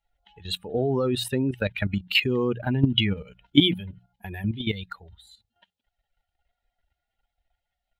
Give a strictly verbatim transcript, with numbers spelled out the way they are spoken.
It is for all those things that can be cured and endured, even an M B A course.